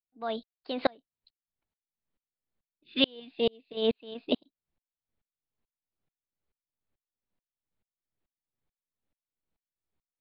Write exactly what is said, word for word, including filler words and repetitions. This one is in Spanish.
Voy. ¿Quién soy? Sí, sí, sí, sí, sí.